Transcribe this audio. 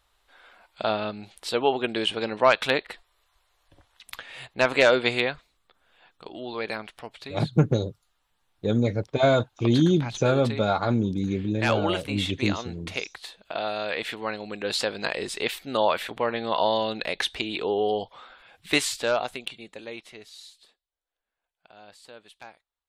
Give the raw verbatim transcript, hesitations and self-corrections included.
Um, so what we're going to do is we're going to right click, navigate over here, go all the way down to properties. يا ابني خدتها فري بسبب عمي بيجيب لنا. Now all of these should be unticked uh, if you're running on Windows seven, that is. If not, if you're running on X P or Vista, I think you need the latest uh, service pack